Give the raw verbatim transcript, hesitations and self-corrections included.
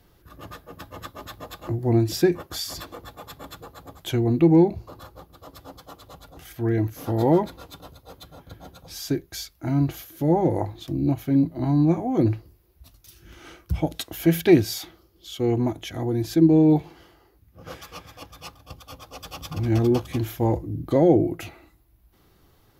one and six, two on double, three and four, six and four. So nothing on that one. Hot fifties. So match our winning symbol. We are looking for gold.